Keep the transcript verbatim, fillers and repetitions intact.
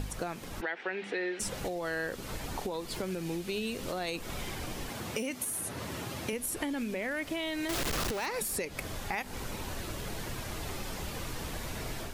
references or quotes from the movie. Like, it's it's an American classic.